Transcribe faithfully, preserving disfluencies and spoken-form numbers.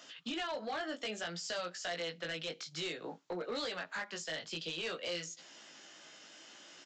You know, one of the things I'm so excited that I get to do, or really my practice then at T K U, is